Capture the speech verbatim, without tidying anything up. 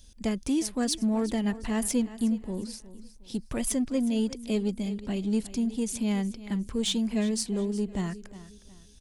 That this was more than a passing impulse, he presently made evident by lifting his hand and pushing her slowly back.